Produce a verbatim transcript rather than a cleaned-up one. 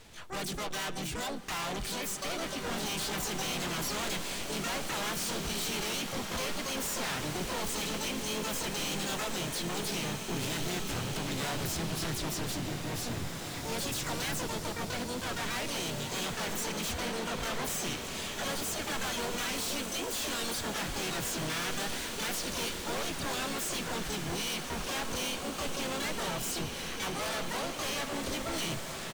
O advogado João Paulo, que já esteve aqui com a gente na C B N Amazônia e vai falar sobre direito previdenciário. Doutor, seja bem-vindo à C B N novamente. Bom dia. Bom dia, Rita. Muito obrigado. É sempre um satisfação seguir com você. E a gente começa, doutor, com a pergunta da Railene. Ela faz a seguinte pergunta para você. Ela disse que trabalhou mais de vinte anos com carteira assinada, mas fiquei oito anos sem contribuir porque abri um pequeno negócio. Agora voltei a contribuir.